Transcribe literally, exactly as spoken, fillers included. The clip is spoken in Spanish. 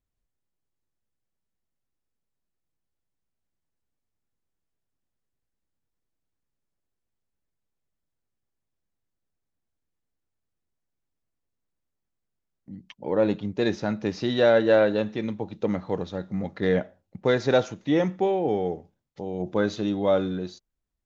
Órale, qué interesante. Sí, ya, ya, ya entiendo un poquito mejor. O sea, como que puede ser a su tiempo o, o puede ser igual.